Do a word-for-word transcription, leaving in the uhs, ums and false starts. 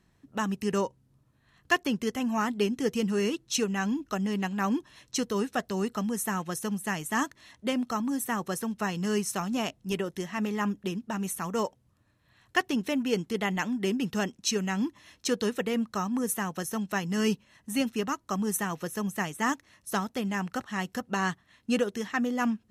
ba mươi tư độ. Các tỉnh từ Thanh Hóa đến Thừa Thiên Huế, chiều nắng, có nơi nắng nóng, chiều tối và tối có mưa rào và dông rải rác, đêm có mưa rào và dông vài nơi, gió nhẹ, nhiệt độ từ hai mươi lăm đến ba mươi sáu độ. Các tỉnh ven biển từ Đà Nẵng đến Bình Thuận, chiều nắng, chiều tối và đêm có mưa rào và dông vài nơi, riêng phía Bắc có mưa rào và dông rải rác, gió Tây Nam cấp hai, cấp ba, nhiệt độ từ hai mươi lăm